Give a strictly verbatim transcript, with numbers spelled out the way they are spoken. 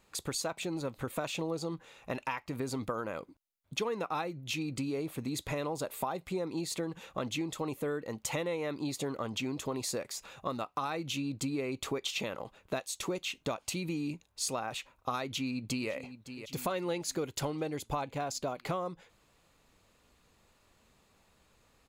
perceptions of professionalism, and activism burnout. Join the I G D A for these panels at five p m Eastern on June twenty-third and ten a m Eastern on June twenty-sixth on the I G D A Twitch channel. That's twitch.tv slash IGDA. To find links, go to tonebenderspodcast dot com.